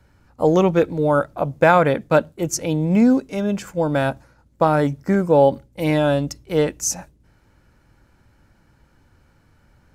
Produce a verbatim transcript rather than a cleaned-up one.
a little bit more about it, but it's a new image format by Google, and it's